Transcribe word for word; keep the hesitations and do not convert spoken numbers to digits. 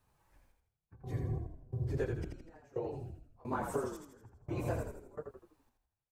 to, to the natural of my first beef.